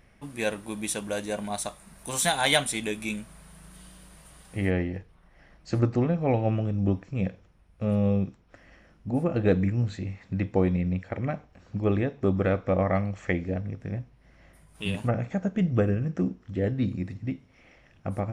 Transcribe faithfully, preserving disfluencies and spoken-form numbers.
biar gue bisa belajar masak, khususnya ayam sih, daging. Iya iya. Sebetulnya kalau ngomongin bulking ya, eh, gue agak bingung sih di poin ini karena gue lihat beberapa orang vegan gitu kan, Iya. mereka tapi badannya tuh jadi gitu. Jadi apakah